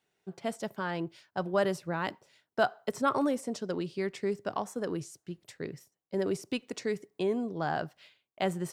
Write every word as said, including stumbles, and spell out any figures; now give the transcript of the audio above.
testifying of what is right. But it's not only essential that we hear truth, but also that we speak truth and that we speak the truth in love as this